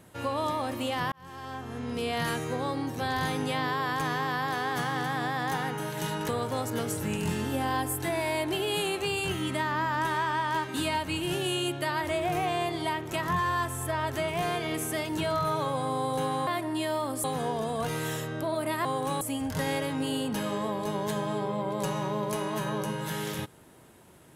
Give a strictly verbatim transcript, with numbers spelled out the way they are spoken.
Misericordia me acompañan todos los días de mi vida y habitaré en la casa del Señor años por años sin término.